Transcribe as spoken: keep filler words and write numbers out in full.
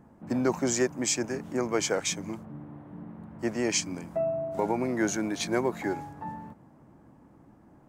bin dokuz yüz yetmiş yedi yılbaşı akşamı. Yedi yaşındayım. Babamın gözünün içine bakıyorum.